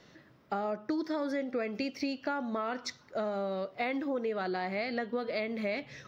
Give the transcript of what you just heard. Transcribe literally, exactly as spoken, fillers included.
two thousand twenty three का मार्च and होने वाला है, लगभग एंड है,